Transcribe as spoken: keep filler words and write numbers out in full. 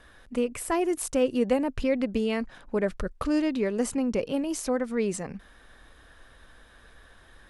The excited state you then appeared to be in would have precluded your listening to any sort of reason.